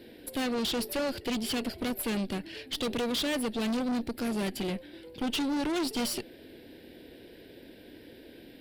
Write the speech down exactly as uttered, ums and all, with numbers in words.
составила шесть целых три десятых процента, что превышает запланированные показатели. Ключевую роль здесь